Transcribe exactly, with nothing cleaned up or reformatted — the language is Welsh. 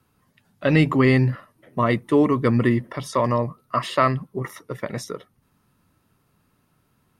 Yn ei gwên, mae Dod o Gymru personol allan wrth y ffenestr.